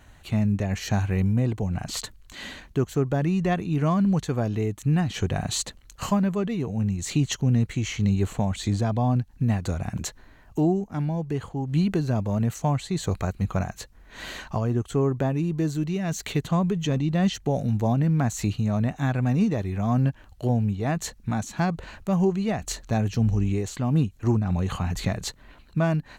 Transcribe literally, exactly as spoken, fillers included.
کن در شهر ملبورن است. دکتر بری در ایران متولد نشده است. خانواده او نیز هیچ گونه پیشینه فارسی زبان ندارند. او اما به خوبی به زبان فارسی صحبت می کند. آقای دکتر بری به زودی از کتاب جدیدش با عنوان مسیحیان ارمنی در ایران، قومیت، مذهب و هویت در جمهوری اسلامی رونمایی خواهد کرد. من